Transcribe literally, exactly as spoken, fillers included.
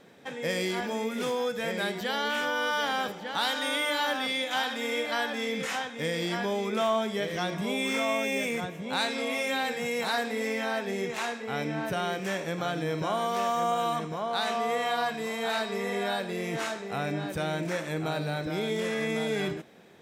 এই মৌলুদ নাজাফ আলী আলী আলী আলী এই মৌলায় কাদির আলী আলী আলী আলী আনতা নি'মাল ইমাম আলী আলী আলী আলী আনতা নি'মাল আমির